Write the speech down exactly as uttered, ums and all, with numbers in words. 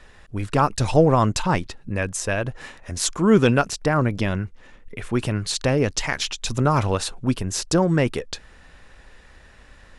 "We've got to hold on tight," Ned said, "and screw the nuts down again. If we can stay attached to the Nautilus, we can still make it."